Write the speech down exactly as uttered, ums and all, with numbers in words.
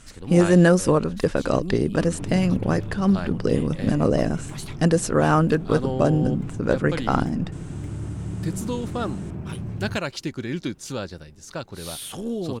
He is in no sort of difficulty, but is staying quite comfortably with Menelaus, and is surrounded with abundance of every kind. 鉄道ファンだから来てくれるというツアーじゃないですか、これは。そう